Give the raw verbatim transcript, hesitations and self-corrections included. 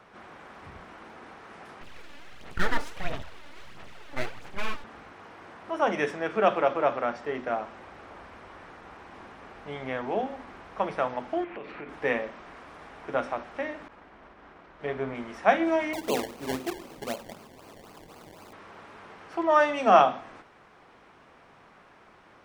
まさにですね、ふらふらふらふらしていた人間を神様がポンと作ってくださって、恵みに幸いへと入れてくださった。その歩みが